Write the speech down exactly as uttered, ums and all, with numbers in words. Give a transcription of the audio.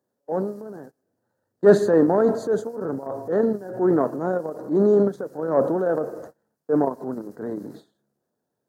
on mõned, kes ei maitse surma, enne kui nad näevad inimese poja tulevat tema kuningriigis.